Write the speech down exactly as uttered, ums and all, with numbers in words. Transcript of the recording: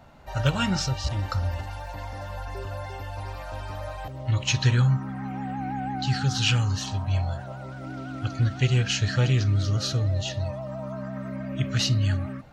А давай на совсем канал. Но к четырем тихо сжалась любимая от наперевшей харизмы злосолнечной и посинела.